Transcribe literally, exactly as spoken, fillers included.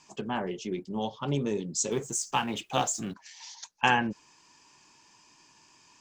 after marriage, you ignore honeymoon. So if the Spanish person and